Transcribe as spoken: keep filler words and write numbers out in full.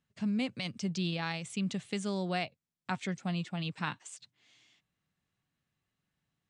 commitment to D E I seemed to fizzle away after twenty twenty passed.